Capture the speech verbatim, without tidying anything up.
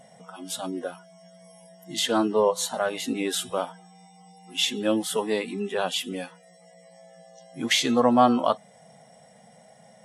감사합니다. 이 시간도 살아계신 예수가 우리 심령 속에 임재하시며 육신으로만 왔